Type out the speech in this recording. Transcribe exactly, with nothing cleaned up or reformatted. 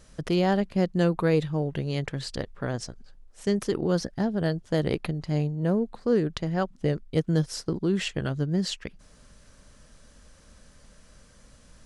but the attic had no great holding interest at present, since it was evident that it contained no clue to help them in the solution of the mystery.